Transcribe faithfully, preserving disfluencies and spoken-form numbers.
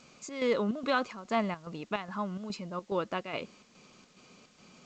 是我目标挑战两个礼拜，然后我们目前都过了大概